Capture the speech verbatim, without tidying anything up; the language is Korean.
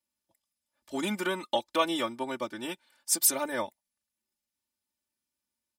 본인들은 억 단위 연봉을 받으니 씁쓸하네요.